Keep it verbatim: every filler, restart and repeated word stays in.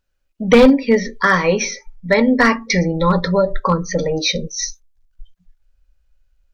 Then his eyes went back to the northward constellations.